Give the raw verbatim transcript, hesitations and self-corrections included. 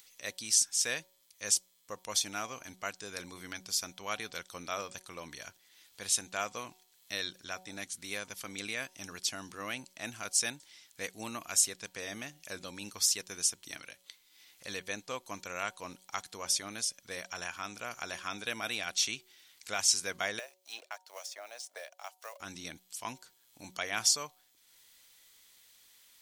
X C es proporcionado en parte del movimiento Santuario del Condado de Columbia, presentado el Latinx Día de Familia en Return Brewing en Hudson de una a siete p m el domingo siete de septiembre. El evento contará con actuaciones de Alejandra Alejandre Mariachi, clases de baile y actuaciones de Afro Andean Funk, un payaso,